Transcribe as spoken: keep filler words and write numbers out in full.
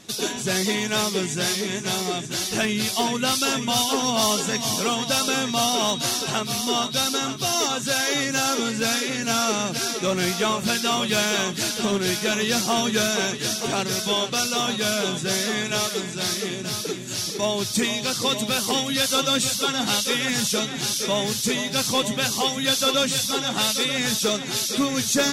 زینب زینب هی عالم ما ذکر و دم ما اما غم با زینب زینب دنیا فدای کن گریه های کرب و بلای زینب زینب با تیغ خطبه های دو دشمن حقیر شد با تیغ خطبه های دو دشمن حقیر شد کوچه